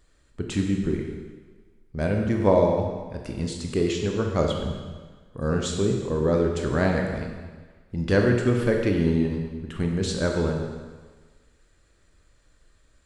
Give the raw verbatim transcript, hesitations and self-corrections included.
But to be brief, Madame Duval, at the instigation of her husband, earnestly, or rather tyrannically, endeavored to effect a union between Miss Evelyn